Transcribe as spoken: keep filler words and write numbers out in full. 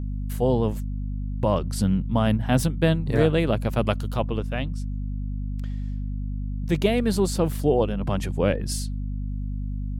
full of bugs, and mine hasn't been yeah. really. Like, I've had like a couple of things. The game is also flawed in a bunch of ways.